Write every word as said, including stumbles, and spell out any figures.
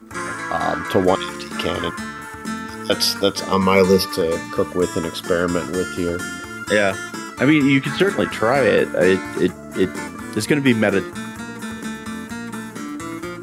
um, to one empty cannon. That's that's on my list to cook with and experiment with here. Yeah, I mean, you can certainly try it. It it it it's going to be meta